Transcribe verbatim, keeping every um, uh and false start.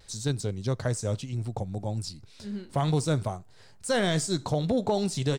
执政者你就开始要去应付恐怖攻击，防不胜防。再来是恐怖攻击的